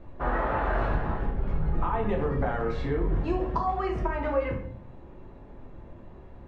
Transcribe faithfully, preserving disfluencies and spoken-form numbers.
I never embarrass you. You always find a way to